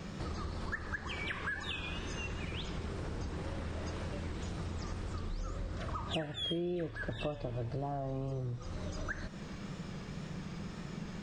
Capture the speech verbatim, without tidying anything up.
הרפי את כפות הרגליים,